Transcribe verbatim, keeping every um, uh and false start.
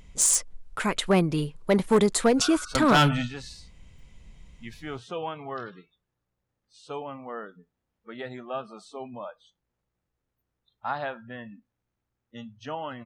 S, cried Wendy, when for the twentieth time... Sometimes you just... You feel so unworthy. So unworthy. But yet he loves us so much. I have been enjoying